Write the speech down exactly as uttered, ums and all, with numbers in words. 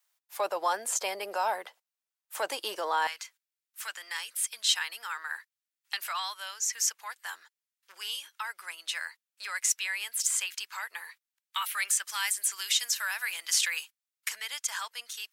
for the ones standing guard, for the eagle-eyed, for the knights in shining armor, and for all those who support them. We are Grainger, your experienced safety partner, offering supplies and solutions for every industry, committed to helping keep